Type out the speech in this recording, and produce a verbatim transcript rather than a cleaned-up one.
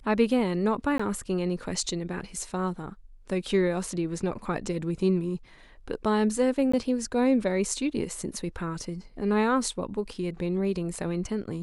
I began not by asking any question about his father, though curiosity was not quite dead within me, but by observing that he was grown very studious since we parted, and I asked what book he had been reading so intently.